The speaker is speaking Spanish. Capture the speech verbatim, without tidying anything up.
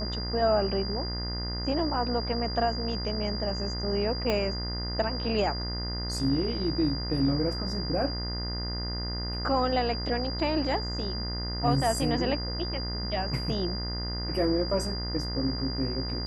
mucho cuidado al ritmo, sino más lo que me transmite mientras estudio, que es tranquilidad. Sí, y te, te logras concentrar. Con la electrónica y el jazz, sí. O ¿En sea, si no es serio? electrónica, jazz, sí. Porque a mí me pasa, pues por lo que te digo, que